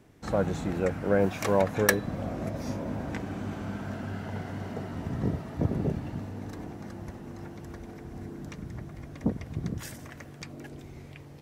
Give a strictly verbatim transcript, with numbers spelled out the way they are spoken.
So I just use a wrench for all three.